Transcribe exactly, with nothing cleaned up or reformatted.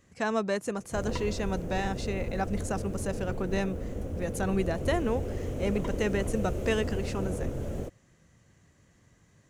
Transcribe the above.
כמה בעצם הצד השני של המטבע שאליו נחשפנו בספר הקודם ויצאנו מדעתנו, מתבטא בעצם בפרק הראשון הזה.